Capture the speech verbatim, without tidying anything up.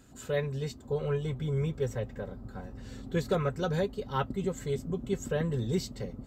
Friend list को only B मी पे set कर रखा है। तो इसका मतलब है कि आपकी जो फेसबुक की फ्रेंड लिस्ट है